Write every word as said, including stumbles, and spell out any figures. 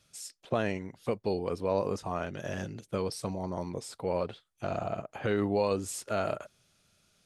s- playing football as well at the time, and there was someone on the squad uh, who was uh,